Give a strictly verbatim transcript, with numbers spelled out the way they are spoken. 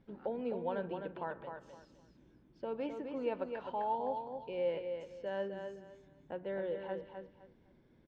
only one of the departments. So basically we have a call. It says that there has